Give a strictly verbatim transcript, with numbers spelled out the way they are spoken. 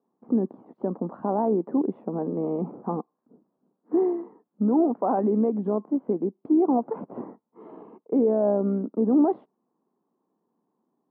qui soutient ton travail et tout. Et je suis en mode, mais enfin, non, enfin, les mecs gentils, c'est les pires en fait. Et, euh, et donc, moi, je